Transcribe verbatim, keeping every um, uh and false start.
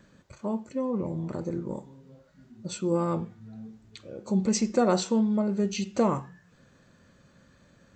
proprio l'ombra dell'uomo, la sua complessità, la sua malvagità.